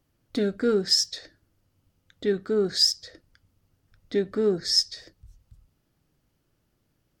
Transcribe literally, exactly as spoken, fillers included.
Du Gust, du Gust, du Gust.